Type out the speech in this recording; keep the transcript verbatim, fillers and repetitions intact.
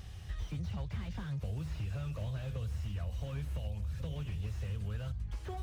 展草開放，保持香港係一個自由開放多元嘅社會啦。